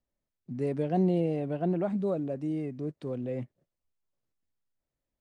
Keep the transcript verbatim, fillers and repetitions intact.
ده بيغني بيغني لوحده ولا دي دويتو ولا ايه؟